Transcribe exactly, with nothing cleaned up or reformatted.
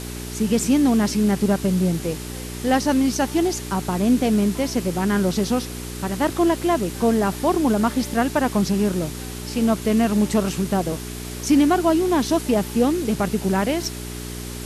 sigue siendo una asignatura pendiente. Las administraciones aparentemente se devanan los sesos para dar con la clave, con la fórmula magistral para conseguirlo, sin obtener mucho resultado. Sin embargo, hay una asociación de particulares